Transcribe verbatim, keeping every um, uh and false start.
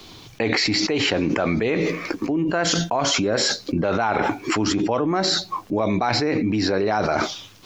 Existeixen també puntes òssies de dard fusiformes o amb base bisellada.